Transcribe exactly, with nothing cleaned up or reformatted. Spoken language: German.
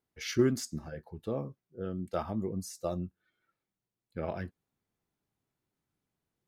schönsten Haikutter. Ähm, da haben wir uns dann ja, ein